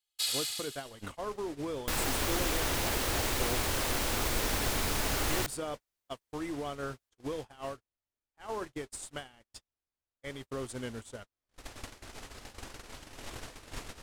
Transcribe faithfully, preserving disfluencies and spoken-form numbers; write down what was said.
Let's put it that way. Carver Williams, gives up a free runner to Will Howard. Howard gets smacked, and he throws an interception.